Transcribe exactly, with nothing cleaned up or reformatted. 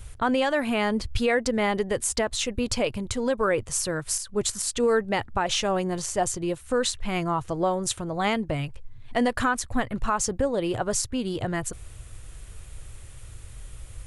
On the other hand, Pierre demanded that steps should be taken to liberate the serfs, which the steward met by showing the necessity of first paying off the loans from the land bank and the consequent impossibility of a speedy emancipation.